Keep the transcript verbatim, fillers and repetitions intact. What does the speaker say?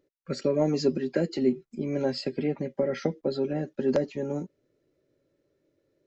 По словам изобретателей, именно секретный порошок позволяет придать вину